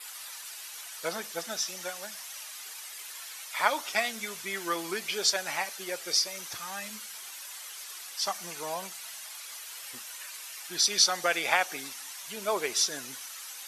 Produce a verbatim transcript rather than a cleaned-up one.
Doesn't it, doesn't it seem that way? How can you be religious and happy at the same time? Something's wrong. You see somebody happy, you know they sinned.